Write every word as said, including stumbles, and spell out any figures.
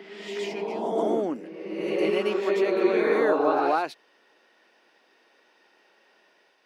should you own in any particular year? Well, the last